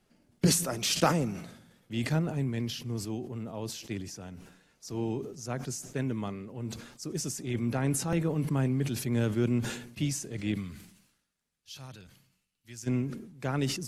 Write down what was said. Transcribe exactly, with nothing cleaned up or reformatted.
bist ein Stein. Wie kann ein Mensch nur so unausstehlich sein? So sagt es Dendemann und so ist es eben. Dein Zeige und mein Mittelfinger würden Peace ergeben. Schade, wir sind gar nicht